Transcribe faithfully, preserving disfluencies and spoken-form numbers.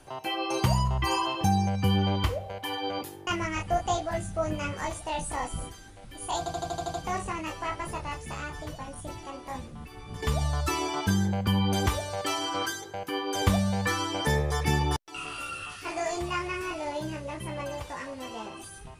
Mga two tablespoon ng oyster sauce. Isa ito sa nagpapasarap sa ating pancit canton. Haluin lang ng haluin hanggang sa maluto ang noodles.